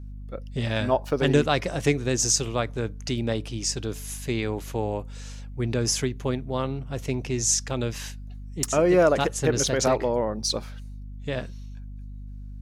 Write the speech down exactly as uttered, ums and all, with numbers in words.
but yeah, not for the. And like I think there's a sort of like the demakey sort of feel for Windows three point one. I think is kind of it's. Oh yeah, it, like Hypnospace Outlaw and stuff. Yeah.